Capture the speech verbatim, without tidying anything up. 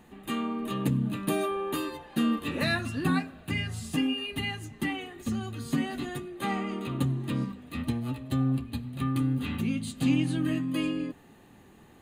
Teaser